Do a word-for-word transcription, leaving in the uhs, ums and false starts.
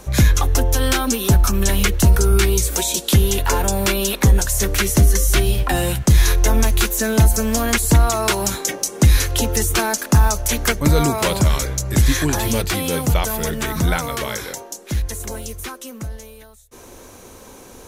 I'll put the love me, I come like you think a race. For she key, I don't wait, and I still pieces to see. Don't make it till last the morning, so keep it stuck, I'll take a Unser Loop-Portal ist die ultimative Waffe gegen Langeweile.